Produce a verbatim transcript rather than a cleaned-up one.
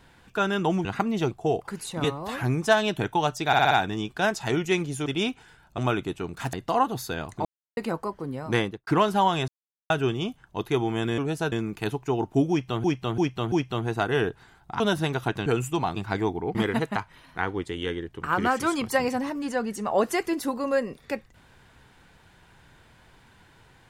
그러니까는 너무 합리적이고 그쵸. 이게 당장에 될 것 같지가 않으니까 자율주행 기술들이 정말 이렇게 좀 가장 떨어졌어요. 어, 겪었군요. 네, 이제 그런 상황에서 아마존이 어떻게 보면은 회사는 계속적으로 보고 있던, 보고 있던, 보고 있던, 보고 있던 회사를 아마존에서 생각할 때는 변수도 많은 가격으로 구매를 했다라고 이제 이야기를 좀 드릴 수 있을 것 같습니다. 아마존 입장에서는 합리적이지만 어쨌든 조금은 그러니까